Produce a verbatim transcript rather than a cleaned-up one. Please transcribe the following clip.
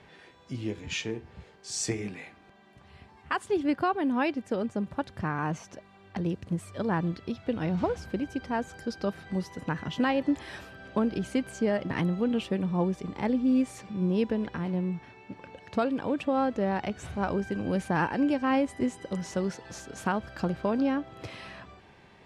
irische Seele. Herzlich willkommen heute zu unserem Podcast Erlebnis Irland. Ich bin euer Host Felicitas. Christoph muss das nachher schneiden und ich sitze hier in einem wunderschönen Haus in Allihies neben einem tollen Autor, der extra aus den U S A angereist ist, aus South California.